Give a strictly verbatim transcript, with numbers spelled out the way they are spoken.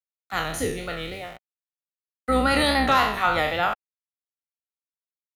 หาหนังสือพิมพ์วันนี้เลยรู้ไหมเรื่องนั้นกลายเป็นข่าวใหญ่ไปแล้ว